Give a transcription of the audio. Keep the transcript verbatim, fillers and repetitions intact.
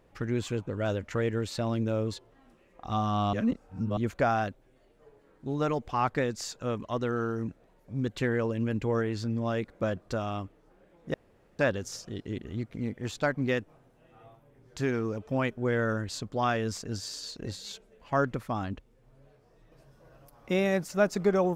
producers, but rather traders selling those. Um, you've got little pockets of other material inventories and the like, but uh, yeah, that it's you, you, you're starting to get to a point where supply is is is hard to find. And so that's a good overview